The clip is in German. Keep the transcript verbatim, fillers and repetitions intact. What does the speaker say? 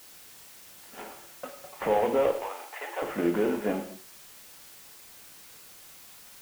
Vorder- und Hinterflügel sind